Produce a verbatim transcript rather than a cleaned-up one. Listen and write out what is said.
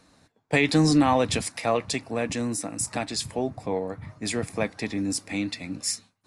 Peyton's knowledge of Celtic legends and Scottish folklore is reflected in his paintings.